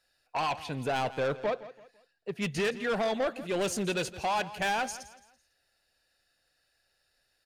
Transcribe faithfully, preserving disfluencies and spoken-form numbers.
options out there. But if you did your homework, if you listened to this podcast,